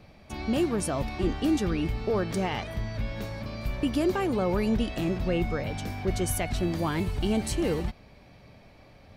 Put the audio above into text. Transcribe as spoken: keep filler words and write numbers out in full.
may result in injury or death. Begin by lowering the end weigh bridge, which is section one and two,